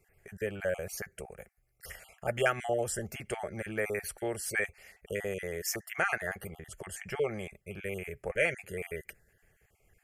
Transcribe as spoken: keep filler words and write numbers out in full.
del settore. Abbiamo sentito nelle scorse eh, settimane, anche negli scorsi giorni, le polemiche